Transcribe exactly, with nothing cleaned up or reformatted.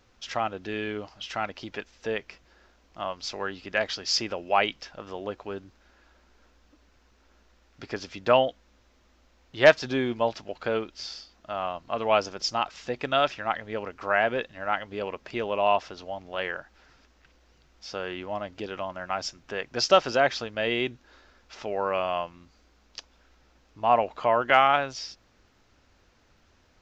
was trying to do. I was trying to keep it thick, um, so where you could actually see the white of the liquid. Because if you don't, you have to do multiple coats. Um, otherwise, if it's not thick enough, you're not going to be able to grab it, and you're not going to be able to peel it off as one layer. So you want to get it on there nice and thick. This stuff is actually made for um, model car guys.